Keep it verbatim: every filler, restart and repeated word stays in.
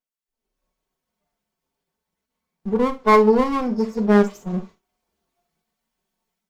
Группа Lumen государство.